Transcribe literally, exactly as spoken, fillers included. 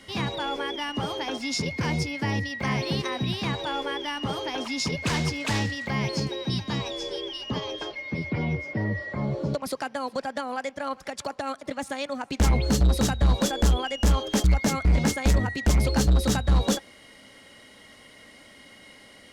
A palma da mão faz de chicote, vai me bate. Abre a palma da mão faz de chicote, vai me bate. Me bate, me bate, me bate. Toma socadão, botadão, lá dentrão, fica de cotão, entre vai saindo rapidão. Toma socadão, botadão, lá dentrão, fica de cotão, entre vai saindo rapidão. Socadão, socadão, botadão.